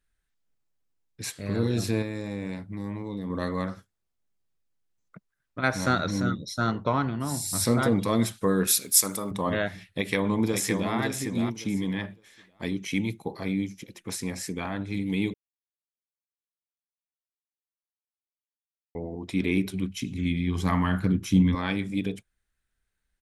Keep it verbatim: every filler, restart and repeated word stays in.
É, Depois é. Não, não vou lembrar agora. não é Não, San, San, não- San Antônio, não? A Santo cidade? Antônio Spurs, é de Santo Antônio. É, É que é o nome da cidade e o time, né? Aí o time, co- aí, o- tipo assim, a cidade meio o direito do, ti- de usar a marca do time lá e vira, tipo,